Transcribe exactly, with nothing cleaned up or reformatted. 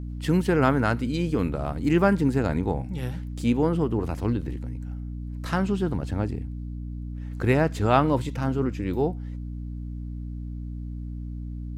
증세를 하면 나한테 이익이 온다. 일반 증세가 아니고 예. 기본소득으로 다 돌려드릴 거니까. 탄소세도 마찬가지예요. 그래야 저항 없이 탄소를 줄이고